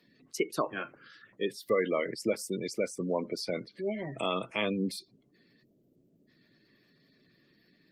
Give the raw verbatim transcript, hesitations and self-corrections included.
tip top. Yeah, it's very low. It's less than it's less than one percent. Yeah, uh, and